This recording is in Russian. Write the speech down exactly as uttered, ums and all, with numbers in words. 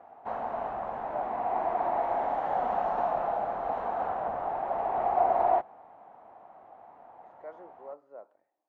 Скажи в глаза-то.